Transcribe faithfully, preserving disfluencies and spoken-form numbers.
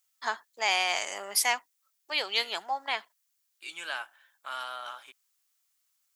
Hả? Là, ờ, sao? Ví dụ như những môn nào? Kiểu như là, ờ, hiện